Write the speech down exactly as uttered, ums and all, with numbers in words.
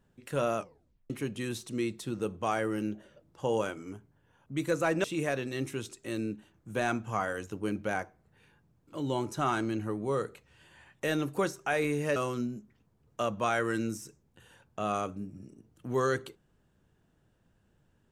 Uh, introduced me to the Byron poem because I know she had an interest in vampires that went back a long time in her work. And of course, I had known uh, Byron's um, work.